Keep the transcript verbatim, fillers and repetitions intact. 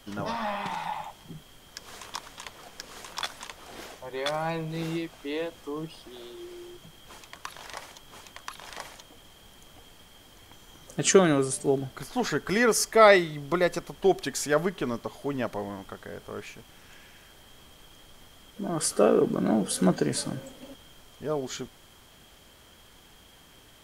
Давай. Реальные петухи. А что у него за слома? Слушай, Clear Sky, блять, это Топтикс. Я выкину, это хуйня, по-моему, какая-то вообще. Ну, оставил бы, ну, смотри сам. Я лучше